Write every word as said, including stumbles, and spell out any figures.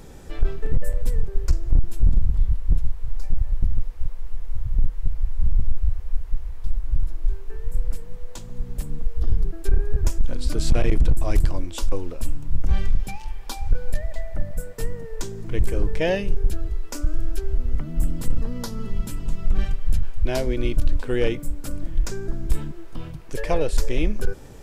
That's the saved icons folder. Click OK. Now we need to create the color scheme.